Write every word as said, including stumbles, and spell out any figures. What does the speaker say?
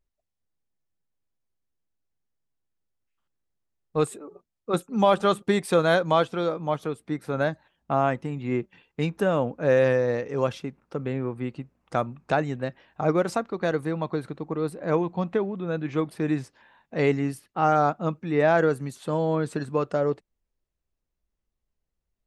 Os, os- mostra os pixels, né? Mostra, mostra os pixels, né? Ah, entendi. Então, é, eu achei também, eu vi que tá, tá lindo, né? Agora, sabe o que eu quero ver? Uma coisa que eu tô curioso é o conteúdo, né, do jogo, se eles, eles ah, ampliaram as missões, se eles botaram